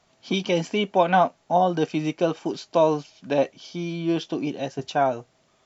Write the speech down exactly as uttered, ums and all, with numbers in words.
He can still point out all the physical food stalls that he used to eat as a child